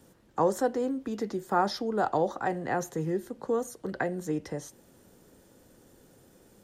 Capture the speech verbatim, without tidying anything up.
Außerdem bietet die Fahrschule auch einen Erste-Hilfe-Kurs und einen Sehtest.